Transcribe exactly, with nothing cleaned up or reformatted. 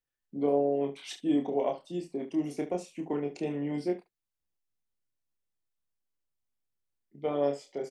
dans tout ce qui est gros artistes et tout. Je sais pas si tu connais Kane Music. Ben, c'est